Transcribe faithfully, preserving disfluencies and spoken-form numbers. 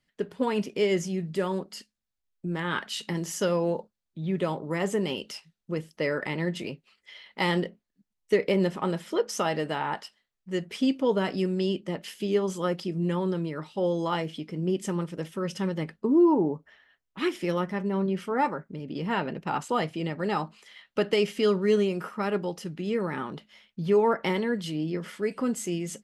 the point is you don't match, and so you don't resonate with their energy. And there, in the on the flip side of that, the people that you meet that feels like you've known them your whole life, you can meet someone for the first time and think, ooh, I feel like I've known you forever. Maybe you have in a past life, you never know, but they feel really incredible to be around. Your energy, your frequencies